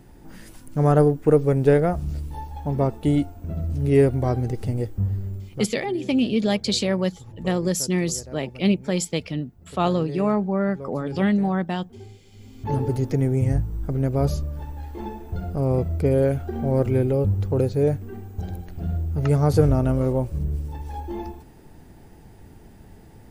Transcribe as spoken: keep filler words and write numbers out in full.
हमारा वो पूरा बन जाएगा और बाकी ये बाद में देखेंगे. Is there anything that you'd like to share with the listeners, like any place they can follow your work or learn more about? यहाँ पे जितने भी हैं अपने पास, ओके, और ले लो थोड़े से. अब यहाँ से बनाना है मेरे को.